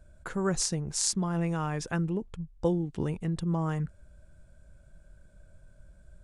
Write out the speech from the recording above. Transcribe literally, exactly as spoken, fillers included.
caressing, smiling eyes and looked boldly into mine.